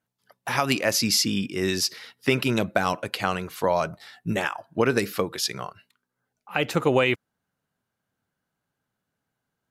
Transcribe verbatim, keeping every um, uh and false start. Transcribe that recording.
how the S E C is thinking about accounting fraud now. What are they focusing on? I took away